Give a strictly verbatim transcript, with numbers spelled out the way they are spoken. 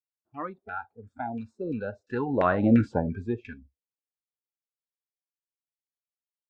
hurried back and found the cylinder still lying in the same position.